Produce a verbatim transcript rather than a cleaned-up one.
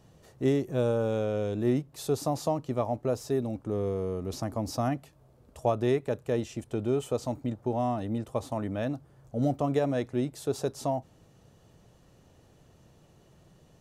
Et euh, les X cinq cents qui va remplacer donc le, le cinquante-cinq, trois D, quatre K Shift deux, soixante mille pour un et mille trois cents lumens. On monte en gamme avec le X sept cents